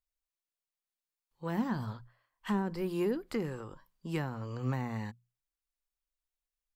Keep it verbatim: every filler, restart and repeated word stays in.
Well, how do you do, young man?